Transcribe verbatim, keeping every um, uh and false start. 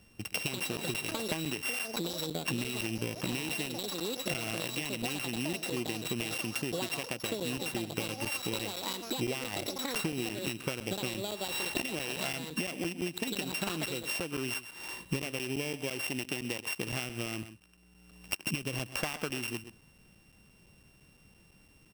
Fungus. Amazing book. Amazing book. Amazing, uh, again, amazing YouTube information too. So check out that YouTube uh, display. Wow. Truly incredible film. Anyway, um, yeah, we, we think in terms of sugars that have a low glycemic index, that have, um, you know, that have properties that